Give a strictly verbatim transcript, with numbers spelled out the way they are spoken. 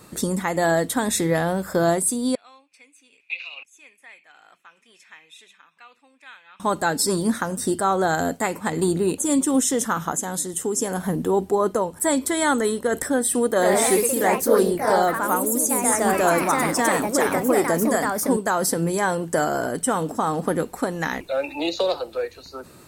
平台的创始人和 C E O 陈琦，你好。现在的房地产市场高通胀，然后导致银行提高了贷款利率，建筑市场好像是出现了很多波动。在这样的一个特殊的时期来做一个房屋信息的网站展会等等，碰到什么样的状况或者困难？呃，您说的很对，就是